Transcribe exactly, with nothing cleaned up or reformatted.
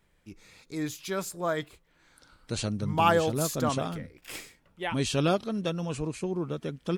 is just like mild stomach ache. Yeah. May salakan, dano masurusuro, dati agtal